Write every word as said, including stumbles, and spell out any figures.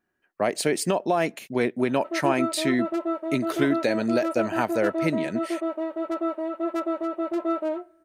right? So it's not like we're, we're not trying to include them and let them have their opinion.